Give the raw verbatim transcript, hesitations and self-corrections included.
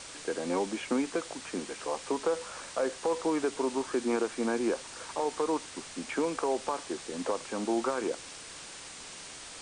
Стеренеобичноите кучинде класута, a exportului de produse din rafinărie. Au apărut suspiciuni că o parte se întoarce în Bulgaria.